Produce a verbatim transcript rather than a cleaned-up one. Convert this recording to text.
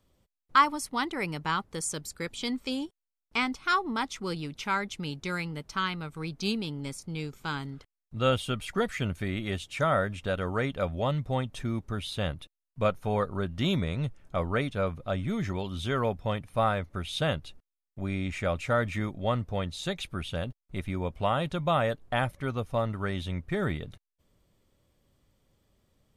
I was wondering about the subscription fee, and how much will you charge me during the time of redeeming this new fund? The subscription fee is charged at a rate of one point two percent, but for redeeming, a rate of a usual zero point five percent. We shall charge you one point six percent if you apply to buy it after the fundraising period.